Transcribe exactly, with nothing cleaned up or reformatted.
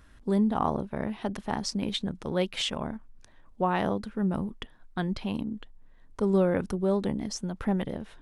Linda Oliver had the fascination of the lake shore, wild, remote, untamed, the lure of the wilderness and the primitive.